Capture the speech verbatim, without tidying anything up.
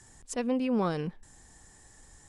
seventy-one,